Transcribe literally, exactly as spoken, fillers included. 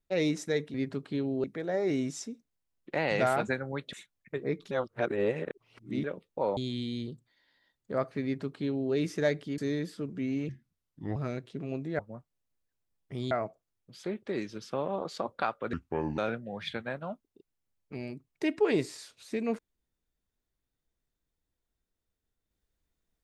É esse daí, acredito que o Apple é esse É, da fazendo muito. equipe. Né, o cara é. Vira o pó. E eu acredito que o Ace daqui vai subir no ranking mundial. E, Com certeza, só, só capa de lá demonstra, né? Não? hum, tipo isso. Se não